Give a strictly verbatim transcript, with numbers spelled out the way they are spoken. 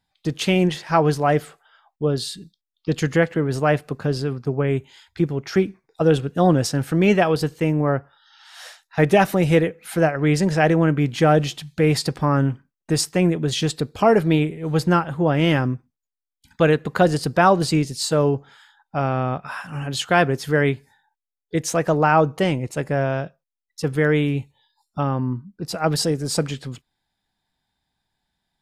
to change how his life was, the trajectory of his life, because of the way people treat others with illness. And for me, that was a thing where I definitely hit it for that reason, because I didn't want to be judged based upon this thing that was just a part of me. It was not who I am, but it, because it's a bowel disease, it's so, uh, I don't know how to describe it. It's very, it's like a loud thing. It's like a, it's a very, um, it's obviously the subject of